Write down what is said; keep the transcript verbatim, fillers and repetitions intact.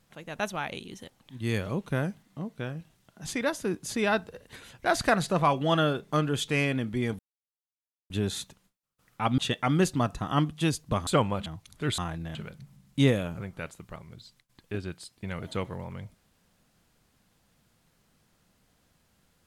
like that. That's why I use it. Yeah. Okay. Okay. See, that's the see. I that's the kind of stuff I want to understand and be just. I I missed my time. I'm just behind so much. Now. There's so much of it. Yeah. I think that's the problem. Is is it's you know it's overwhelming.